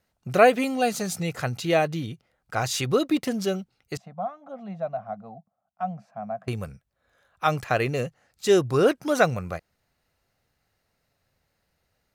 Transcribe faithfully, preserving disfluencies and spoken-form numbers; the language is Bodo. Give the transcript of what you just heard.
ड्राइभिं लाइसेन्सनि खान्थिया दि गासिबो बिथोनजों एसेबां गोरलै जानो हागौ आं सानाखैमोन। आं थारैनो जोबोद मोजां मोनबाय!